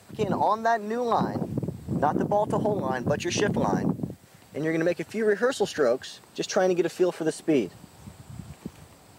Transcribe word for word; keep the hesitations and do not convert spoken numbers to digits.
in on that new line, not the ball to hole line, but your shift line, and you're going to make a few rehearsal strokes, just trying to get a feel for the speed.